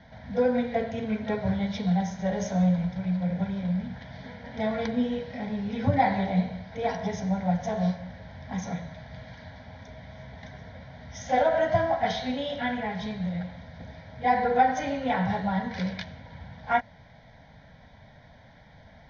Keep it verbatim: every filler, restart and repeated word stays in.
दोन मिनटं तीन मिनटं बोलण्याची मला जरा सवय नाही, थोडी बडबडी आहे मी, त्यामुळे मी लिहून आणलेलं आहे ते आपल्यासमोर वाचावं असं वाटतं. सर्वप्रथम अश्विनी आणि राजेंद्र या दोघांचेही मी आभार मानते.